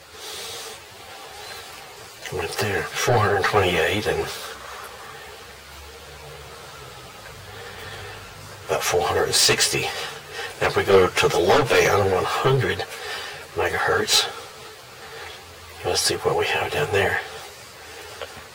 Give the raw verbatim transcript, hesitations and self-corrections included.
Right there, four hundred twenty-eight, and about four hundred sixty. Now if we go to the low band, one hundred megahertz, let's see what we have down there.